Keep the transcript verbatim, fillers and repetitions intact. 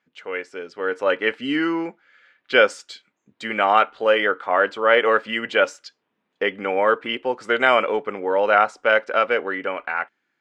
choices where it's like, if you just do not play your cards right, or if you just ignore people, because there's now an open world aspect of it where you don't act